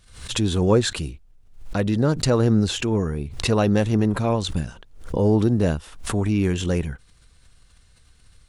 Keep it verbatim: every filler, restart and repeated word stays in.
Stu Zawoyski. I did not tell him the story till I met him in Carlsbad, old and deaf, forty years later.